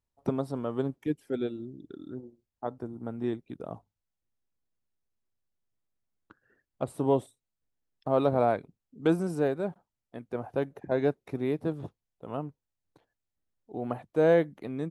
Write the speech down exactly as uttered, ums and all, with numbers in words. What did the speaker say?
مثلا ما بين الكتف لل لل- لحد المنديل كده اه. بس بص، هقول لك على حاجه. بيزنس زي ده انت محتاج حاجات كرييتيف، تمام. ومحتاج ان